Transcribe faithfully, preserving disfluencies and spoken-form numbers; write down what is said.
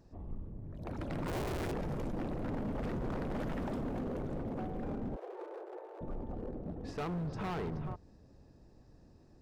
Some time.